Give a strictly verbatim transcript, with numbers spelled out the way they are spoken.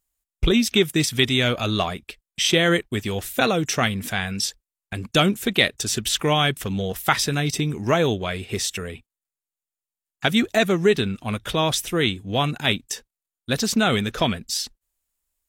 Please give this video a like, share it with your fellow train fans, and don't forget to subscribe for more fascinating railway history. Have you ever ridden on a Class three one eight? Let us know in the comments.